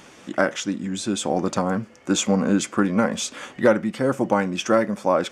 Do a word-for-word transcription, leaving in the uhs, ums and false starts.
actually use this all the time. This one is pretty nice. You got to be careful buying these dragonflies